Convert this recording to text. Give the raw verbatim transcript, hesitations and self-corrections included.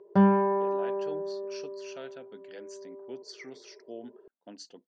Der Leitungsschutzschalter begrenzt den Kurzschlussstrom, Konstruktion